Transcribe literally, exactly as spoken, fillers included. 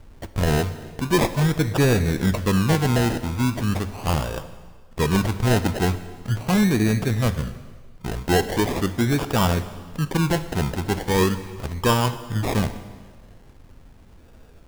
Paul, to this private journey into the nethermost regions of hell, got into purgatory, and finally into heaven, where God just to be his guide and conduct him to the throne of God himself.